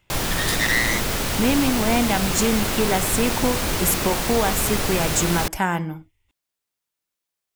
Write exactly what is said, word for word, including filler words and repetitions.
Mimi huenda mjini kila siku isipokuwa siku ya Jumatano.